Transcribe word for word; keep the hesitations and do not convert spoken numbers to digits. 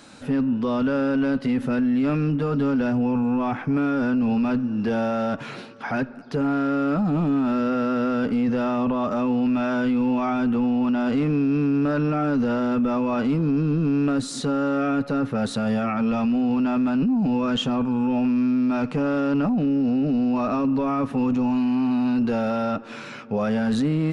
في الضلالة فليمدد له الرحمن مدا حتى إذا رأوا ما يوعدون إما العذاب وإما الساعة فسيعلمون من هو شر مكانا وأضعف جندا ويزيد